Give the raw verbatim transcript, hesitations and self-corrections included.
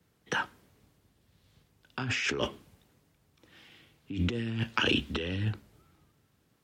A šlo. Jde a jde